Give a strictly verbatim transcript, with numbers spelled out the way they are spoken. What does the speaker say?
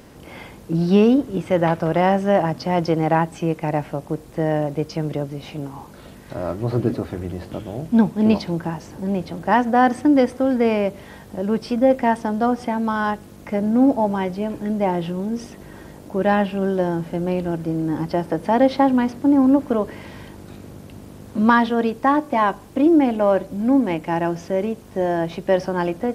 Ei îi se datorează acea generație care a făcut decembrie optzeci și nouă. Nu sunteți o feministă, nu? Nu, în niciun caz, în niciun caz, dar sunt destul de lucidă ca să-mi dau seama că nu omagiem îndeajuns curajul femeilor din această țară și aș mai spune un lucru. Majoritatea primelor nume care au sărit și personalități